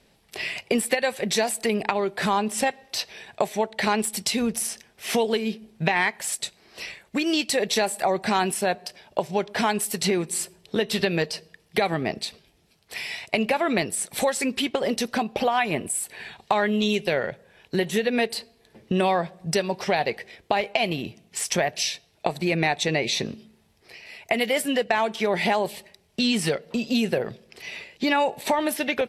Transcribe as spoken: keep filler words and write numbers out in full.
Instead of adjusting our concept of what constitutes fully vaxxed, we need to adjust our concept of what constitutes legitimate government. And governments forcing people into compliance are neither legitimate nor democratic by any stretch of the imagination. And it isn't about your health either. either. You know, pharmaceutical